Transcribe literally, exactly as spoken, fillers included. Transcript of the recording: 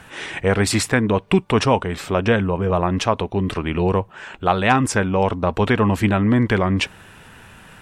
e resistendo a tutto ciò che il flagello aveva lanciato contro di loro, l'Alleanza e l'Orda poterono finalmente lanciare